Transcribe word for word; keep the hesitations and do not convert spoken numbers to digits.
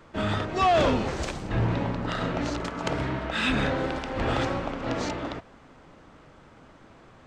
Whoa!